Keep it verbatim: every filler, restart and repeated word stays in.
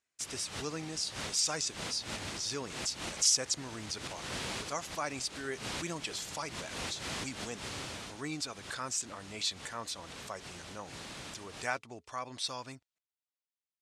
It's this willingness, decisiveness, and resilience that sets Marines apart. With our fighting spirit, we don't just fight battles, we win them. Marines are the constant our nation counts on to fight the unknown. Through adaptable problem solving,